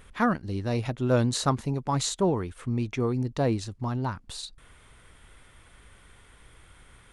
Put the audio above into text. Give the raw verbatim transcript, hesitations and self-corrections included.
Apparently they had learned something of my story from me during the days of my lapse.